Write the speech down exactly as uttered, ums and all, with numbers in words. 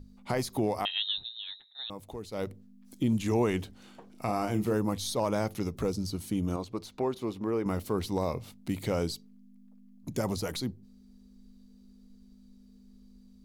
high school, I, of course, I enjoyed uh, and very much sought after the presence of females, but sports was really my first love because that was actually